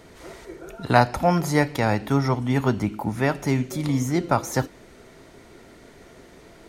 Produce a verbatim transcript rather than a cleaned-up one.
La Transiaca est aujourd'hui redécouverte et utilisée par certains.